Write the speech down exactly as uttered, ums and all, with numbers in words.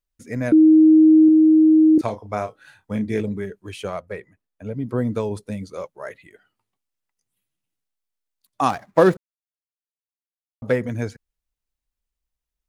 in that talk about when dealing with Rashad Bateman. And let me bring those things up right here. All right. First, Bateman has